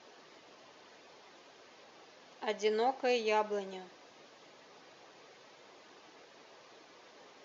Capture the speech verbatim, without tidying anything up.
одинокая яблоня